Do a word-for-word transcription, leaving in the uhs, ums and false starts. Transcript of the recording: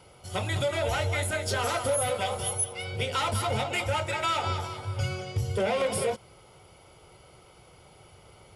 हमने दोनों भाई कैसे चाहत हो रहा बा कि आप सब हमने खातिर ना तो